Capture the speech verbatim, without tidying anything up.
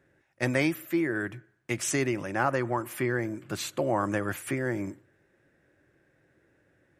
And they feared exceedingly. Now they weren't fearing the storm. They were fearing